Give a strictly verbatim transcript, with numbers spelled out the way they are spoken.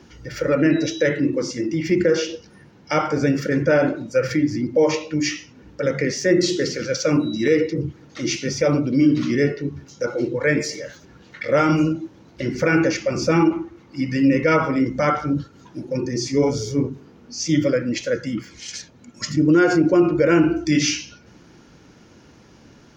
de ferramentas técnico-científicas aptas a enfrentar desafios impostos pela crescente especialização do direito, em especial no domínio do direito da concorrência, ramo em franca expansão e de inegável impacto no contencioso civil administrativo. Os tribunais, enquanto garantes